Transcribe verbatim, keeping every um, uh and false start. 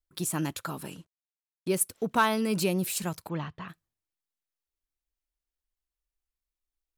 saneczkowej. Jest upalny dzień w środku lata.